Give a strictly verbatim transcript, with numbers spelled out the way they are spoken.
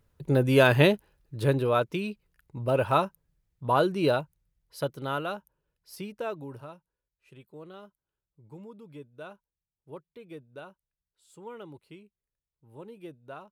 नदियाँ हैं झंजवाती, बरहा, बाल्दिया, सतनाला, सीतागुढ़ा, श्रीकोना, गुमुदुगेद्दा, वोट्टिगेद्दा, सुवर्णमुखी, वोनिगेद्दा